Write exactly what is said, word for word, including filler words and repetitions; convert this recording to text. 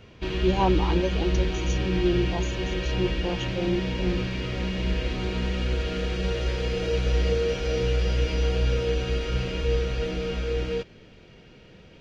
Die haben alles an Textilien, was sie sich nur vorstellen können.